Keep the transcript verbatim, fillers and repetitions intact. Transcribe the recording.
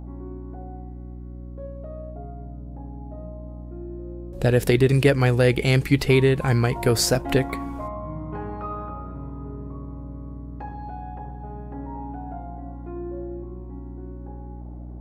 That if they didn't get my leg amputated, I might go septic.